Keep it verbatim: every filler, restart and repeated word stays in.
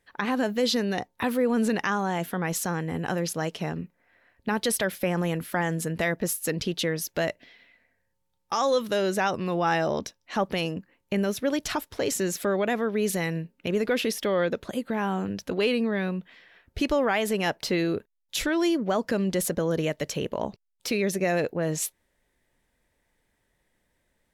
I have a vision that everyone's an ally for my son and others like him. Not just our family and friends and therapists and teachers, but all of those out in the wild helping in those really tough places for whatever reason, maybe the grocery store, the playground, the waiting room, people rising up to truly welcome disability at the table. Two years ago, it was